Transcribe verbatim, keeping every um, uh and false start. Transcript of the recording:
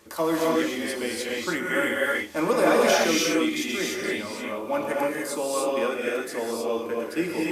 The colors you get in space are pretty varied. And really, I just showed you the extremes. You know, one pickup hit solo, the other pickup solo, pick up equal.